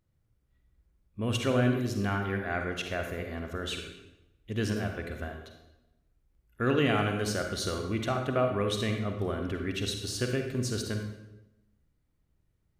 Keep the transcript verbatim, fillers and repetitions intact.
Mosterland is not your average cafe anniversary. It is an epic event. Early on in this episode, we talked about roasting a blend to reach a specific, consistent